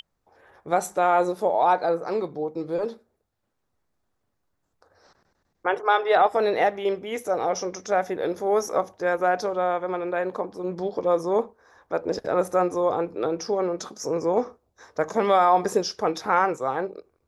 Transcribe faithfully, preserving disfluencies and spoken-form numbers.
was da so vor Ort alles angeboten wird. Manchmal haben die auch von den Airbnbs dann auch schon total viel Infos auf der Seite oder wenn man dann dahin kommt, so ein Buch oder so, was nicht alles dann so an, an Touren und Trips und so. Da können wir auch ein bisschen spontan sein.